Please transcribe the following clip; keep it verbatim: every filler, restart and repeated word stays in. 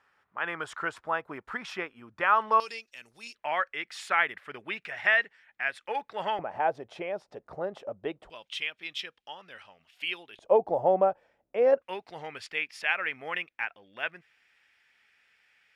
My name is Chris Plank. We appreciate you downloading, and we are excited for the week ahead as Oklahoma has a chance to clinch a Big twelve championship on their home field. It's Oklahoma and Oklahoma State Saturday morning at eleven.